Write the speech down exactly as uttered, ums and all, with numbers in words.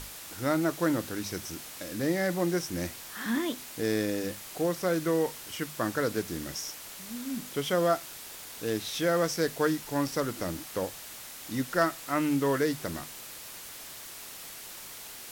不安な恋のトリセツ、恋愛本ですね。はい、えー、高裁堂出版から出ています。うん、著者は、えー、幸せ恋コンサルタントゆか&レイタマ